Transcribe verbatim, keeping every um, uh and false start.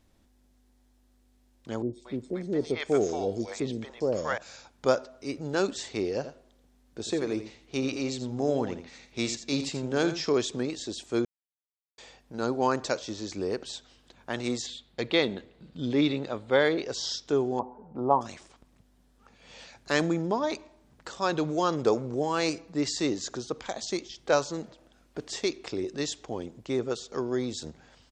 Now, we've, we've been, we've been here before, before where he's been in prayer, prayer, but it notes here, specifically, he is mourning. He's eating no choice meats as food, no wine touches his lips, and he's, again, leading a very austere life. And we might kind of wonder why this is, because the passage doesn't particularly, at this point, give us a reason.